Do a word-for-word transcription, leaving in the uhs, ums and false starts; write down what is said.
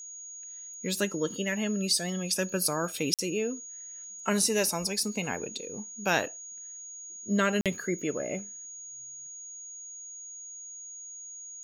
You're just like looking at him and he suddenly makes that bizarre face at you. Honestly, that sounds like something I would do, but not in a creepy way.